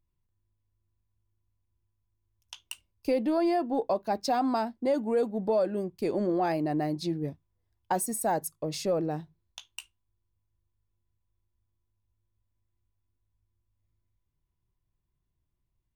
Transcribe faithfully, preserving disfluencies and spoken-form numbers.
Kedu onye bụ ọkachamma n'egwuregwu bọọlụ nke ụmụnwaanyị na Naịjirịa? Asisat Oshoala.